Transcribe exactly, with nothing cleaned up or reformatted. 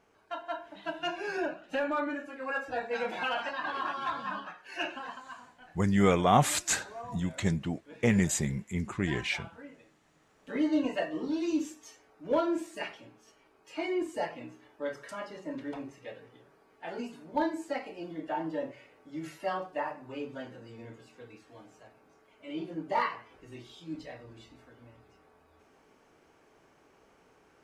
When you are loved, you can do anything in creation. Breathing is at least one second, ten seconds, where it's conscious and breathing together here. At least one second in your danjan, you felt that wavelength of the universe for at least one second. And even that is a huge evolution for humanity.